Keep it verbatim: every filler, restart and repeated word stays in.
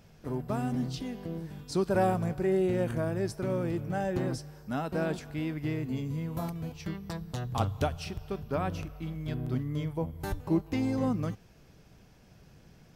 Рубаночек, с утра мы приехали строить навес на дачу к Евгению Ивановичу. А дачи-то дачи и нет у него, купил он